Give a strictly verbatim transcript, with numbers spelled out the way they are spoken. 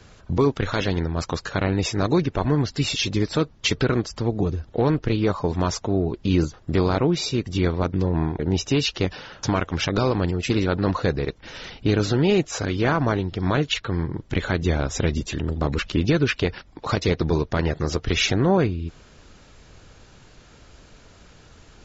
был прихожанином Московской хоральной синагоги, по-моему, с тысяча девятьсот четырнадцатого года. Он приехал в Москву из Белоруссии, где в одном местечке с Марком Шагалом они учились в одном хедере. И, разумеется, я маленьким мальчиком, приходя с родителями к бабушке и дедушке, хотя это было, понятно, запрещено, и